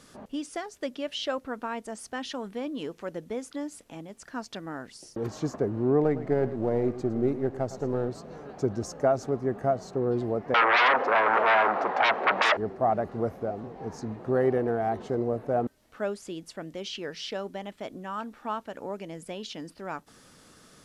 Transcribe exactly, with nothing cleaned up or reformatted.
He says the gift show provides a special venue for the business and its customers. It's just a really good way to meet your customers, to discuss with your customers what they want, and, and to talk about your product with them. It's a great interaction with them. Proceeds from this year's show benefit nonprofit organizations throughout